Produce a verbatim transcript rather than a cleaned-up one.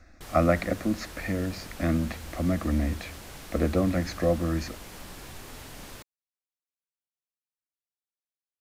I like apples, pears and pomegranate, but I don't like strawberries